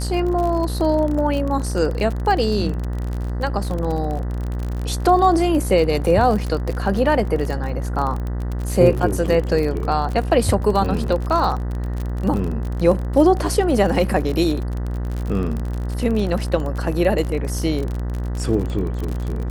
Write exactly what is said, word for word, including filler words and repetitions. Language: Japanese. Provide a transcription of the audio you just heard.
私もそう思います。やっぱりなんかその人の人生で出会う人って限られてるじゃないですか。生活でというか、やっぱり職場の人か、うん、まあ、うん、よっぽど多趣味じゃない限り、うん、趣味の人も限られてるし、そうそうそうそう、